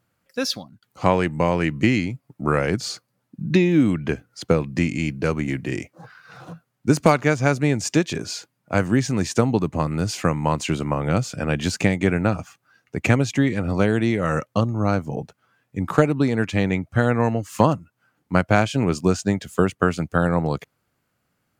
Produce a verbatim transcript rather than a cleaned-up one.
this one. Holly Bolly B writes, Dude, spelled D E W D. This podcast has me in stitches. I've recently stumbled upon this from Monsters Among Us, and I just can't get enough. The chemistry and hilarity are unrivaled. Incredibly entertaining, paranormal fun. My passion was listening to first-person paranormal